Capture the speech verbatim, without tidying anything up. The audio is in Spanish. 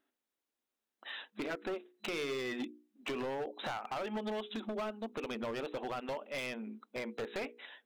Fíjate que yo lo, o sea, ahora mismo no lo estoy jugando, pero mi novia lo está jugando en, en P C,